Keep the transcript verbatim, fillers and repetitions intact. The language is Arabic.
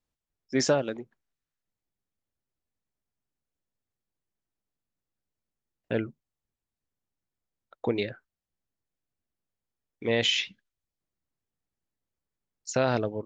دي سهلة دي. حلو. كونيا. ماشي. سهلة برضه.